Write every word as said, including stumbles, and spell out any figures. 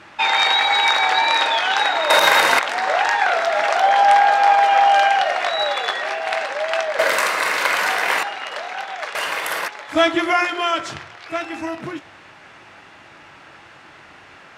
Thank you very much. Thank you for appreciating.